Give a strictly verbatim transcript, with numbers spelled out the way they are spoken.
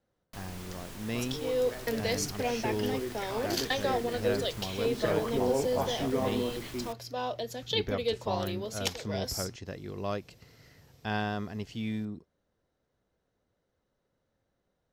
Me. Cute. And this put on back of my phone. I got one of those like K-bone necklaces that everybody talks about. It's actually pretty good quality. We'll see if it rusts. Some more poetry that you'll like. Um, and if you